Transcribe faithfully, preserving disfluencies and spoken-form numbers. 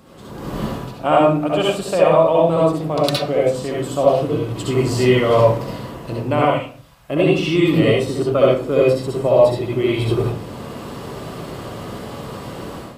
Um, and just to say, all melting points operate a series of salt between zero and nine. And each unit is about thirty to forty degrees